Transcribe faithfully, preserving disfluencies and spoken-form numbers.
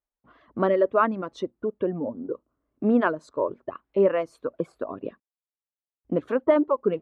ma nella tua anima c'è tutto il mondo. Mina l'ascolta e il resto è storia. Nel frattempo, con il